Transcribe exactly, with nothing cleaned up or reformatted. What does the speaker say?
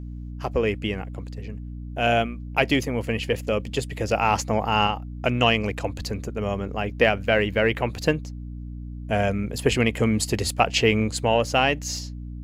happily be in that competition. Um, I do think we'll finish fifth though, just because Arsenal are annoyingly competent at the moment. Like they are very, very competent, um, especially when it comes to dispatching smaller sides.